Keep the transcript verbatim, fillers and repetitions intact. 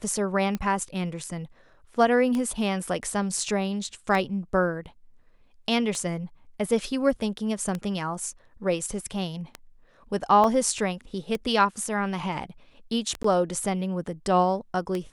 officer ran past Anderson, fluttering his hands like some strange, frightened bird. Anderson, as if he were thinking of something else, raised his cane. With all his strength, he hit the officer on the head, each blow descending with a dull, ugly